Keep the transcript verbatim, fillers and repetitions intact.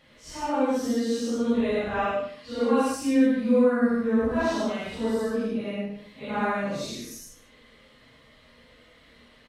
tell our listeners just a little bit about sort of what steered your, your professional life towards working in environmental issues.